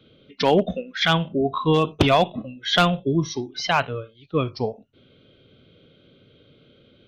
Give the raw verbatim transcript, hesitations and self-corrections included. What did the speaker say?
轴孔珊瑚科表孔珊瑚属下的一个种。